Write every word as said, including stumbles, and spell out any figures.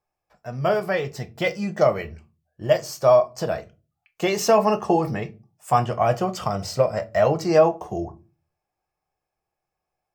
and motivated to get you going. Let's start today. Get yourself on a call with me. Find your ideal time slot at L D L Call.